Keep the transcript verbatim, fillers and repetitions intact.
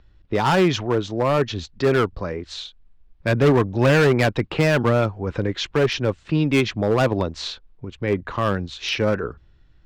The eyes were as large as dinner plates, and they were glaring at the camera with an expression of fiendish malevolence which made Carnes shudder.